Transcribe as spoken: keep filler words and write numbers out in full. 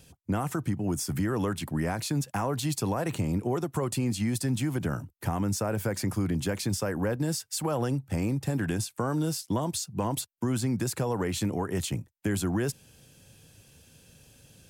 Not for people with severe allergic reactions, allergies to lidocaine, or the proteins used in Juvederm. Common side effects include injection site redness, swelling, pain, tenderness, firmness, lumps, bumps, bruising, discoloration, or itching. There's a risk.